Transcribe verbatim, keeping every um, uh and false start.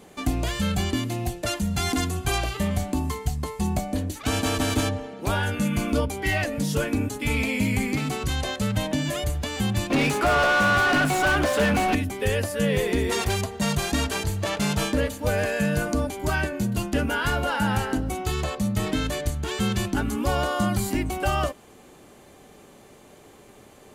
Cuando pienso en ti, mi corazón se entristece. Recuerdo cuánto te amaba, amorcito.